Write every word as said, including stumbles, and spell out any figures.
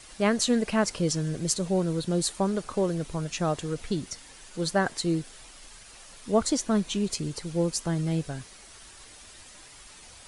The answer in the catechism that Mister Horner was most fond of calling upon a child to repeat was that to "What is thy duty towards thy neighbour?"